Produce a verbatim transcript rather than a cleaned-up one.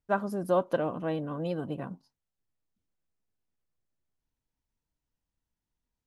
Bajos es otro Reino Unido, digamos.